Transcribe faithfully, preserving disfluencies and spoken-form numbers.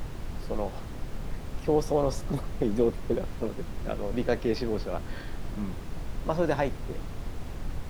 その競争の少ない状態だったので、あの理科系志望者は、うん、まあそれで入って、